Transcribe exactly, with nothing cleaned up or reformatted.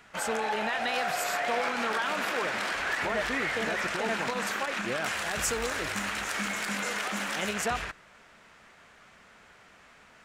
Absolutely, and that may have stolen the round for him. Might be. That's a close, a close fight. Yeah. Absolutely. And he's up